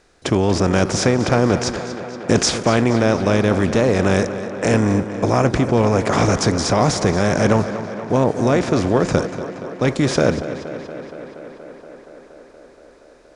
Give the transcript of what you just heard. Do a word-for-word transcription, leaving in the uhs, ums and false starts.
tools, and at the same time, it's it's finding that light every day. And I and a lot of people are like, oh, that's exhausting. I, I don't. Well, life is worth it, like you said.